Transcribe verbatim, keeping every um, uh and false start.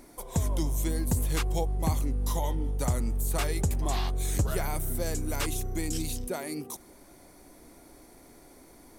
Du willst Hip-Hop machen, komm, dann zeig mal. Ja, vielleicht bin ich dein